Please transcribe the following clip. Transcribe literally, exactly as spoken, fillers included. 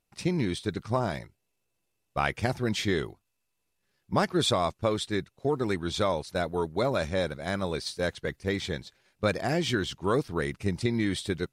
continues to decline. By Catherine Shu. Microsoft posted quarterly results that were well ahead of analysts' expectations, but Azure's growth rate continues to decline.